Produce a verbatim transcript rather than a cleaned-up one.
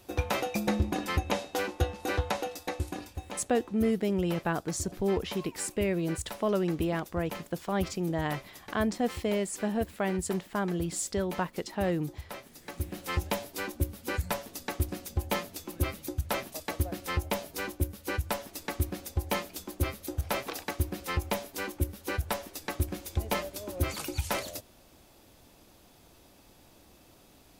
Spoke movingly about the support she'd experienced following the outbreak of the fighting there and her fears for her friends and family still back at home.